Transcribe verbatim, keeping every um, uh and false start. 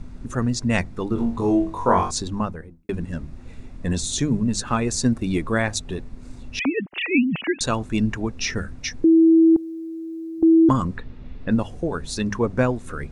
from his neck the little gold cross his mother had given him, and as soon as Hyacinthia grasped it, she had changed herself into a church, monk, and the horse into a belfry.